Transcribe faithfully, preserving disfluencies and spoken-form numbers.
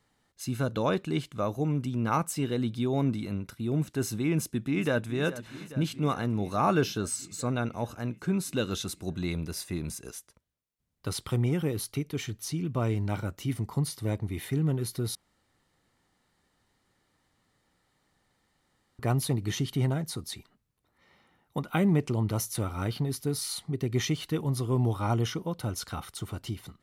Sie verdeutlicht, warum die Nazi-Religion, die in Triumph des Willens bebildert wird, nicht nur ein moralisches, sondern auch ein künstlerisches Problem des Films ist. Das primäre ästhetische Ziel bei narrativen Kunstwerken wie Filmen ist es, ganz in die Geschichte hineinzuziehen. Und ein Mittel, um das zu erreichen, ist es, mit der Geschichte unsere moralische Urteilskraft zu vertiefen.